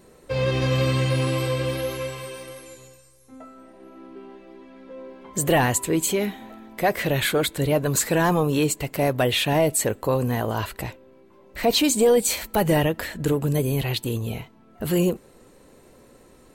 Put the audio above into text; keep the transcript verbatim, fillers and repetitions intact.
Здравствуйте! Как хорошо, что рядом с храмом есть такая большая церковная лавка. Хочу сделать подарок другу на день рождения. Вы